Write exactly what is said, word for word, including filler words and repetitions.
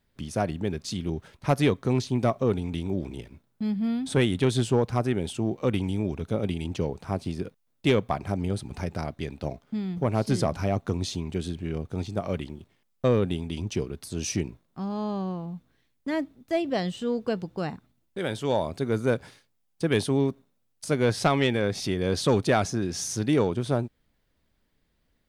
比赛里面的记录，它只有更新到二零零五年。嗯哼，所以也就是说，他这本书二零零五的跟二零零九，它其实第二版它没有什么太大的变动。嗯，不然它至少它要更新，就是比如说更新到二零二零零九的资讯。哦，那这一本书贵不贵啊？这本书哦，这个是这本书这个上面的写的售价是十六，就算